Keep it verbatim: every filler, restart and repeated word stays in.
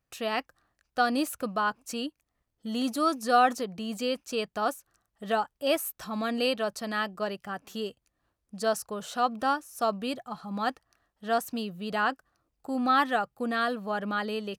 Track, Tanishq Bagchi, Lijo George DJ Chetas र S थमनले रचना गरेका थिए, जसको शब्द सब्बिर अहमद, रश्मि विराग, कुमार र कुनाल वर्माले लेखेका थिए।